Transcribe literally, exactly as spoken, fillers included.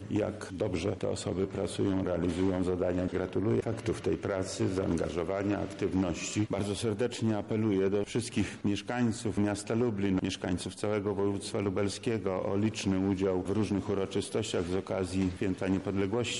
jak dobrze te osoby pracują, realizują zadania. Gratuluję faktów tej pracy, zaangażowania, aktywności. Bardzo serdecznie apeluję do wszystkich mieszkańców miasta Lublin, mieszkańców całego województwa lubelskiego o liczny udział w różnych uroczystościach z okazji Święta Niepodległości.